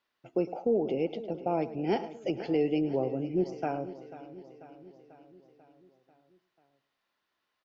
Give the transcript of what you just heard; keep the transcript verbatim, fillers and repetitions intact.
They have recorded vignettes including Warren himself.